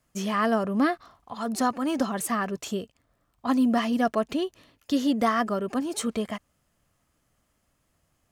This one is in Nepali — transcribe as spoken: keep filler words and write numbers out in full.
झ्यालहरूमा अझ पनि धर्साहरू थिए अनि बाहिरपट्टि केही दागहरू पनि छुटेका।